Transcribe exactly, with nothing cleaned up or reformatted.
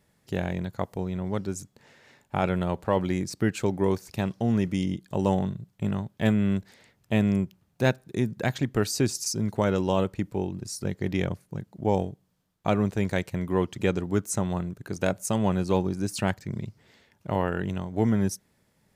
yeah, in a couple, you know, what does it, I don't know, probably spiritual growth can only be alone, you know, and, and that it actually persists in quite a lot of people, this like idea of like, well, I don't think I can grow together with someone because that someone is always distracting me, or, you know, woman is